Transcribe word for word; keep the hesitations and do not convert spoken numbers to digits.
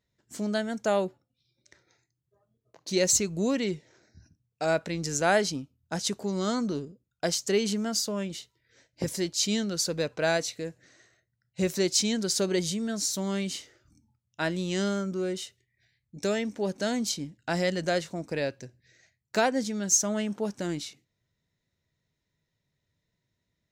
fundamental, que assegure a aprendizagem articulando as três dimensões, refletindo sobre a prática, refletindo sobre as dimensões, alinhando-as. Então é importante a realidade concreta. Cada dimensão é importante.